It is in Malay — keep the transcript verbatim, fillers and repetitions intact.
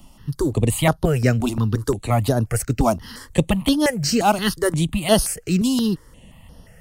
Itu kepada siapa yang boleh membentuk kerajaan persekutuan. Kepentingan G R S dan G P S ini